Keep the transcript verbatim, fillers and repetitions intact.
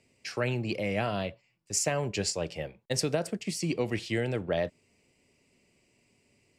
train the A I to sound just like him. And so that's what you see over here in the red.